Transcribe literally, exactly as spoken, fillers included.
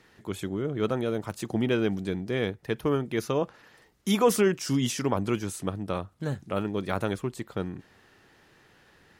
것이고요. 여당 야당 같이 고민해야 되는 문제인데 대통령께서 이것을 주 이슈로 만들어주셨으면 한다라는 네. 것 야당의 솔직한